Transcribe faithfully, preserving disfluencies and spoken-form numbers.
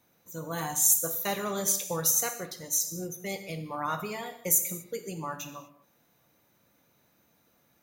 Nevertheless, the federalist or separatist movement in Moravia is completely marginal.